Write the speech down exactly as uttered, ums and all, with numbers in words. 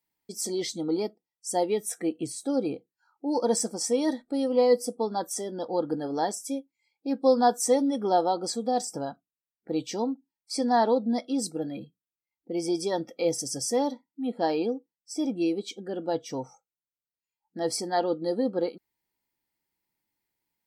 с лишним лет советской истории у РСФСР появляются полноценные органы власти и полноценный глава государства, причем всенародно избранный, президент СССР Михаил Сергеевич Горбачев. На всенародные выборы